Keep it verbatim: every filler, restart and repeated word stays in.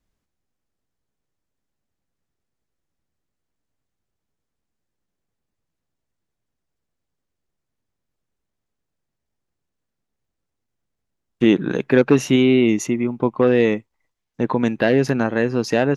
Sí, le- creo que sí, sí vi un poco de, de comentarios en las redes sociales